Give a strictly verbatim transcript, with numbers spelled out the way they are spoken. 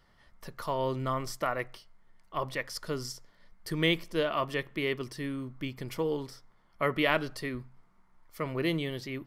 to call non-static objects, because to make the object be able to be controlled or be added to from within Unity,